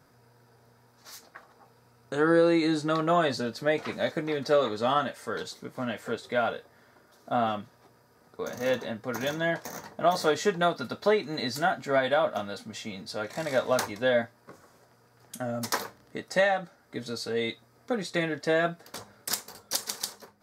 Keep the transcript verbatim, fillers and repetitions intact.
there really is no noise that it's making. I couldn't even tell it was on at first, when I first got it. Um, go ahead and put it in there. And also I should note that the platen is not dried out on this machine, so I kind of got lucky there. Um, hit tab, gives us a pretty standard tab.